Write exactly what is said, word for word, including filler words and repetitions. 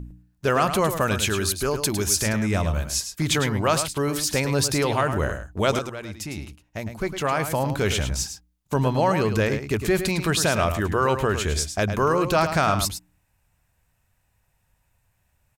Their outdoor furniture is built to withstand the elements, featuring rust-proof stainless steel hardware, weather-ready teak, and quick-dry foam cushions. For Memorial Day, get fifteen percent off your Burrow purchase at burrow dot com.